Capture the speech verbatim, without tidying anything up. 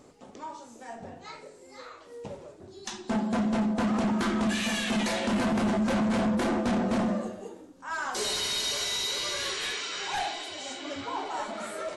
Może z werbem.